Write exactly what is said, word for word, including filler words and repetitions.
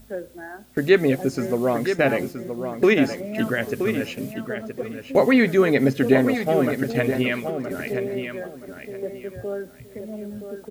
Forgive me if this is the wrong setting. This is the wrong Please, setting. She granted Please, permission. She granted permission. What were you doing at Mister Daniels' home after ten p m overnight? ten p m overnight.